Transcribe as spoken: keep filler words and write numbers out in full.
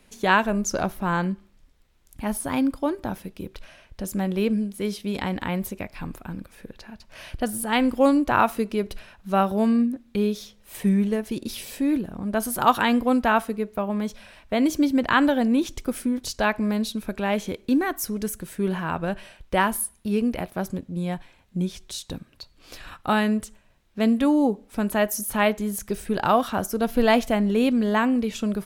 Jahren zu erfahren, dass es einen Grund dafür gibt, dass mein Leben sich wie ein einziger Kampf angefühlt hat. Dass es einen Grund dafür gibt, warum ich fühle, wie ich fühle. Und dass es auch einen Grund dafür gibt, warum ich, wenn ich mich mit anderen nicht gefühlsstarken Menschen vergleiche, immerzu das Gefühl habe, dass irgendetwas mit mir nicht stimmt. Und wenn du von Zeit zu Zeit dieses Gefühl auch hast oder vielleicht dein Leben lang dich schon